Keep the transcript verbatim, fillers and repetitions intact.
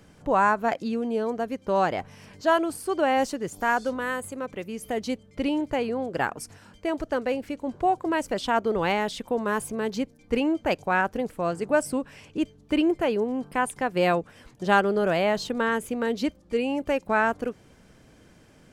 Poava e União da Vitória. Já no sudoeste do estado, máxima prevista de trinta e um graus. O tempo também fica um pouco mais fechado no oeste, com máxima de trinta e quatro em Foz do Iguaçu e trinta e um em Cascavel. Já no noroeste, máxima de trinta e quatro